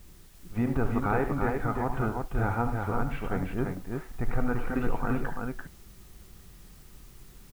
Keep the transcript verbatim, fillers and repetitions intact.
Wem das Reiben der Karotte per Hand zu anstrengend ist, der kann natürlich auch eine